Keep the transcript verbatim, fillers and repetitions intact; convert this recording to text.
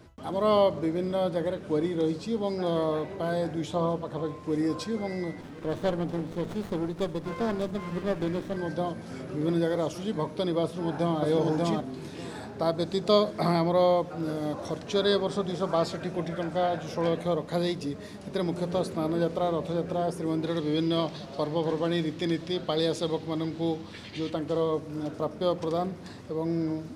आमर विभिन्न जगह क्वेरी रही प्राय दुईश पाखापाखि क्वेरी अच्छी प्रसार मैथमेटिक्स अच्छी से व्यतीत अन्य विभिन्न डोनेसन विभिन्न जगह आसूँ भक्त निवास आय होता ता व्यतीत आमर खर्चर वर्ष दुईश बासठी कोटी टंका षोल लक्ष रखा मुख्यतः स्नान यात्रा रथ यात्रा श्रीमंदिर विभिन्न पर्वपर्वाणी रीतिनीति पालिया सेवक मानू जो प्राप्य प्रदान एवं